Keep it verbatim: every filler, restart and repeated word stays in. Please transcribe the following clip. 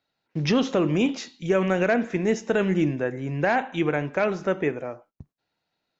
Just al mig hi ha una gran finestra amb llinda, llindar i brancals de pedra.